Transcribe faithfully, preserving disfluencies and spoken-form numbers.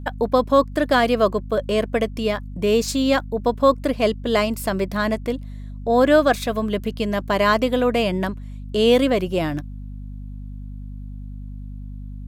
ഉപഭോക്തൃകാര്യ വകുപ്പ് ഏർപ്പെടുത്തിയ ദേശീയ ഉപഭോക്തൃ ഹെൽപ്പ് ലൈൻ സംവിധാനത്തിൽ ഓരോ വർഷവും ലഭിക്കുന്ന പരാതികളുടെ എണ്ണം ഏറിവരികയാണ്.